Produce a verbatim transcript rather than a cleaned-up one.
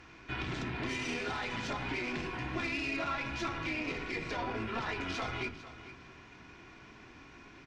We like trucking, we like trucking, if you don't like trucking.